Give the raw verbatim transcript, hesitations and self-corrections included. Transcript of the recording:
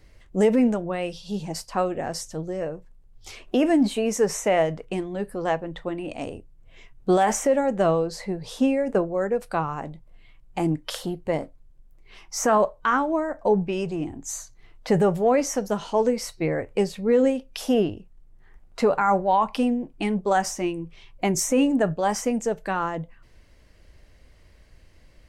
living the way he has told us to live. Even Jesus said in Luke eleven twenty-eight, "Blessed are those who hear the word of God and keep it." So our obedience to the voice of the Holy Spirit is really key to our walking in blessing and seeing the blessings of God